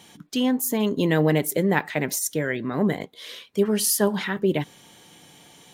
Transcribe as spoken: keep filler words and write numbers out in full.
dancing, you know, when it's in that kind of scary moment, they were so happy to